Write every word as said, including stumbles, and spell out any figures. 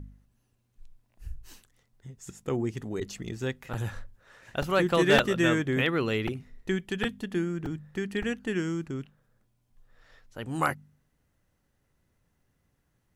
Is this the Wicked Witch music? That's what I called that, the neighbor lady. It's like, Mark.